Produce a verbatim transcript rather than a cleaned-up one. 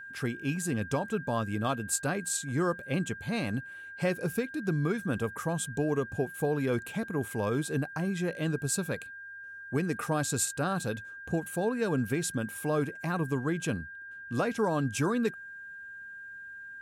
Monetary easing adopted by the United States, Europe and Japan have affected the movement of cross-border portfolio capital flows in Asia and the Pacific. When the crisis started, portfolio investment flowed out of the region. Later on during the